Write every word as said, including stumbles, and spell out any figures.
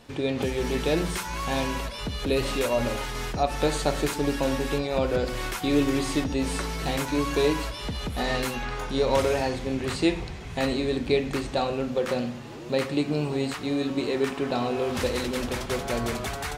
to enter your details and place your order. After successfully completing your order, you will receive this thank you page and your order has been received, and you will get this download button, by clicking which you will be able to download the Elementor Pro plugin.